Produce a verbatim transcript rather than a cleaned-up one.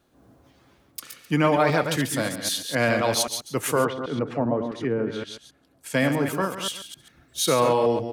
You know, I have two things, and I'll, the first and the foremost is family first. So